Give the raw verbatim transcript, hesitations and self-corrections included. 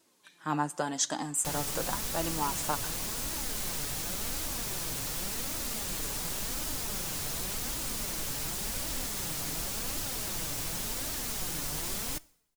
هم از دانشگاه انصراف دادن ولی موفقم.